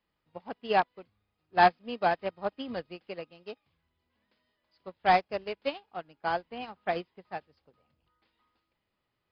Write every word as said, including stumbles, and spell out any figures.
बहुत ही आपको लाजमी बात है, बहुत ही मजे के लगेंगे। इसको फ्राई कर लेते हैं और निकालते हैं और फ्राइज के साथ इसको देंगे।